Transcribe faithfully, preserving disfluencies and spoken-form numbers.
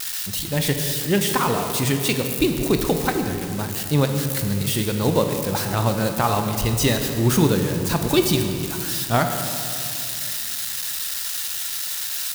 题。但是认识大佬，其实这个并不会拓宽你的人脉，因为可能你是一个 nobody， 对吧？然后呢，大佬每天见无数的人，他不会记住你的。而